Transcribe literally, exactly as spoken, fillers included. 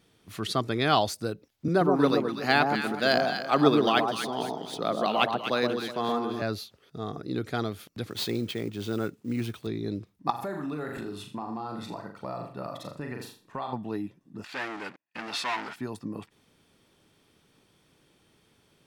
for something else that never really, really happened for that. I really like the song, so I, I like to play it. It's fun. It has, uh, you know, kind of different scene changes in it musically. And my favorite lyric is "My mind is like a cloud of dust." I think it's probably the thing that in the song that feels the most